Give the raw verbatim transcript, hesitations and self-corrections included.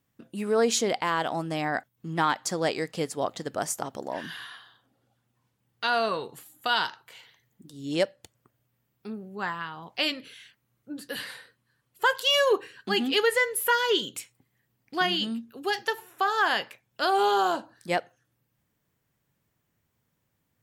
You really should add on there not to let your kids walk to the bus stop alone. Oh, fuck. Yep. Wow. And uh, fuck you. Like, mm-hmm. it was in sight. Like, mm-hmm. what the fuck? Ugh. Yep.